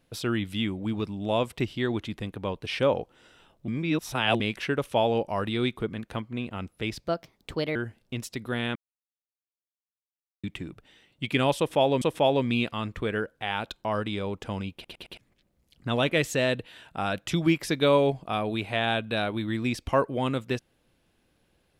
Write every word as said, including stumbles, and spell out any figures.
us a review. We would love to hear what you think about the show. Make sure to follow Audio Equipment Company on Facebook, Twitter, Instagram, YouTube. You can also follow also follow me on Twitter at R D O Tony. Now, like I said, uh, two weeks ago, uh, we had uh, we released part one of this